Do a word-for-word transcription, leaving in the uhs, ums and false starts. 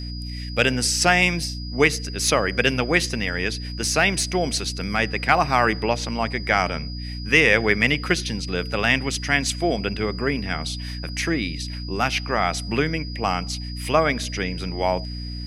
But in the same west, sorry, but in the western areas, the same storm system made the Kalahari blossom like a garden. There, where many Christians lived, the land was transformed into a greenhouse of trees, lush grass, blooming plants, flowing streams, and wild